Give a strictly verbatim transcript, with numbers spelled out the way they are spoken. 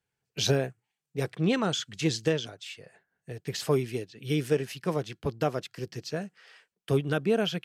że jak nie masz gdzie zderzać się tych swojej wiedzy, jej weryfikować i poddawać krytyce, to nabierasz